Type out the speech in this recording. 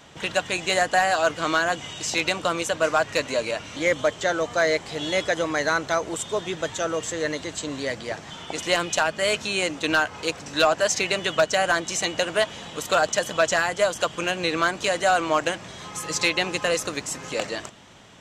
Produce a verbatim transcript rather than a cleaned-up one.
Cricket का फेंक दिया जाता है और हमारा स्टेडियम को हमेशा बर्बाद कर दिया गया। ये बच्चा लोग का एक खेलने का जो मैदान था उसको भी बच्चा लोग से यानी कि छीन लिया गया। इसलिए हम चाहते हैं कि ये जो ना एक लौता स्टेडियम जो बचा है रांची सेंटर पे, उसको अच्छा से बचाया जाए, उसका पुनर्निर्माण किया जाए और मॉडर्न स्टेडियम की तरह इसको विकसित किया जाए।